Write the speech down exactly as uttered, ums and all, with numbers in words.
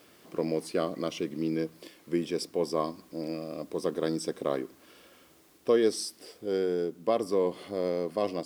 promocja naszej gminy wyjdzie spoza, poza granice kraju. To jest bardzo ważna